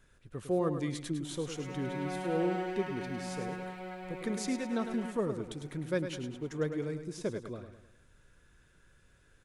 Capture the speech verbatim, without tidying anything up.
He performed these two social duties for old dignity's sake, but conceded nothing further to the conventions which regulate the civic life.